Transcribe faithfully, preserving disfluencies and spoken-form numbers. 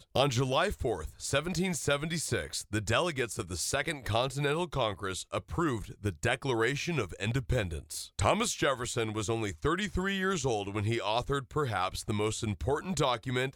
On July fourth, seventeen seventy-six, the delegates of the Second Continental Congress approved the Declaration of Independence. Thomas Jefferson was only thirty-three years old when he authored perhaps the most important document